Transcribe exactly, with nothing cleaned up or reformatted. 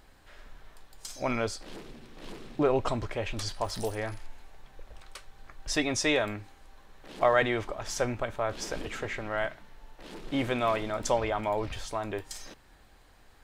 one of as little complications as possible here. So you can see um, already we've got a seven point five percent attrition rate, even though, you know, it's only ammo we just landed.